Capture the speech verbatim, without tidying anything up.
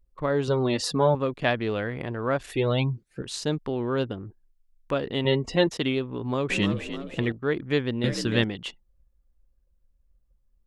requires only a small vocabulary and a rough feeling for simple rhythm, but an intensity of emotion and a great vividness of image.